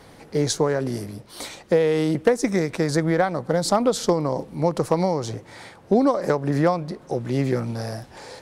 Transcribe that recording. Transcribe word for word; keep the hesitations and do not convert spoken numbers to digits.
e i suoi allievi. E i pezzi che, che eseguiranno per Ensemble sono molto famosi. Uno è Oblivion, Oblivion eh,